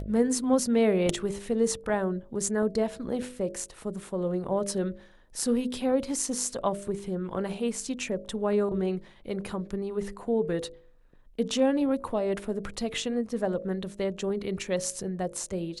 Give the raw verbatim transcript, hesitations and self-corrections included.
Mensmore's marriage with Phyllis Brown was now definitely fixed for the following autumn, so he carried his sister off with him on a hasty trip to Wyoming in company with Corbett, a journey required for the protection and development of their joint interests in that state.